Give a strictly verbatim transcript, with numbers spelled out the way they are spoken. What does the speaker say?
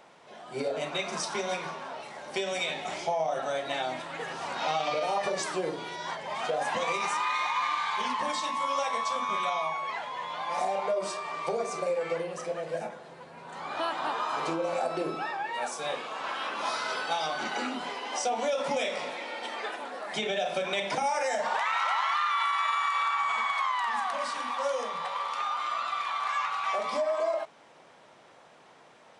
Yeah. And Nick is feeling feeling it hard right now. Um, but I'll push through. Just but he's he's pushing through like a trooper, y'all. I have no voice later, but it's gonna happen. I do what I gotta do. That's it. Um, so real quick, give it up for Nick Carter. He's pushing through. And give it up.